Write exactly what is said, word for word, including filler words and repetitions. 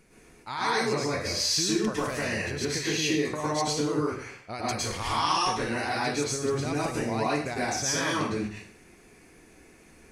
I was like a super fan just because she had crossed over uh, to pop, and I just, there was nothing like that sound. And